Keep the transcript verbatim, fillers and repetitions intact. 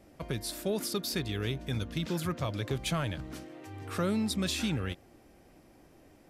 up its fourth subsidiary in the People's Republic of China, Krones Machinery.